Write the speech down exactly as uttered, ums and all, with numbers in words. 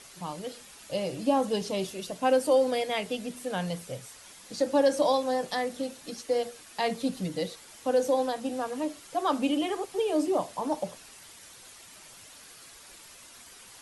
kalmış. Ee, yazdığı şey şu, işte parası olmayan erkek gitsin annesi. İşte parası olmayan erkek işte erkek midir? Parası olmayan bilmem ne. Tamam, birileri bunu yazıyor ama o